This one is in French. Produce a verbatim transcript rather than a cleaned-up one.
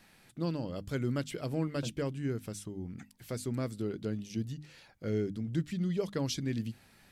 Non, non, après le match, avant le match perdu face, au, face aux Mavs de, de la nuit de jeudi, euh, donc depuis New York a enchaîné les victoires.